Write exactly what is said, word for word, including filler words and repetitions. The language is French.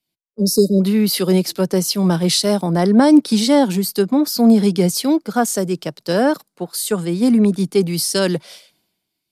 On s'est rendu sur une exploitation maraîchère en Allemagne qui gère justement son irrigation grâce à des capteurs pour surveiller l'humidité du sol.